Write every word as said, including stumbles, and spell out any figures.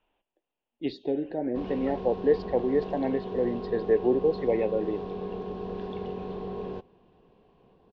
Històricament tenia pobles que avui estan a les províncies de Burgos i Valladolid.